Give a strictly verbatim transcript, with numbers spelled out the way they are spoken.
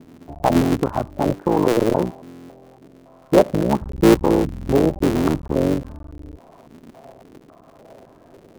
coming to have control over life. Yet most people move to new things